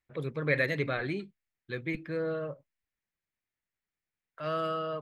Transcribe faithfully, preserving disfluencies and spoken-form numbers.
perbedaannya di Bali lebih ke eh,